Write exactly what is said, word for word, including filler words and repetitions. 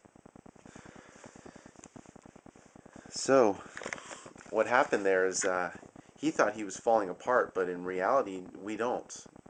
So, what happened there is uh, he thought he was falling apart, but in reality, we don't.